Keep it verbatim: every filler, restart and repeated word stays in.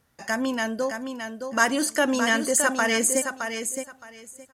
Caminando, caminando, varios caminantes, varios caminantes aparecen, aparece, aparece.